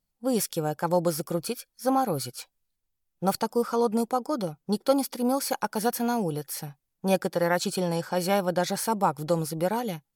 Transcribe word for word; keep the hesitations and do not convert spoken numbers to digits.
выискивая, кого бы закрутить, заморозить. Но в такую холодную погоду никто не стремился оказаться на улице. Некоторые рачительные хозяева даже собак в дом забирали,